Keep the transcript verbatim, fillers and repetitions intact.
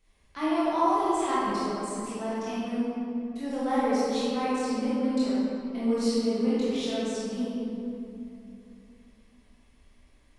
I know all that has happened to us since he left Tanglin, through the letters which he writes to Midwinter, and which Midwinter shows to me.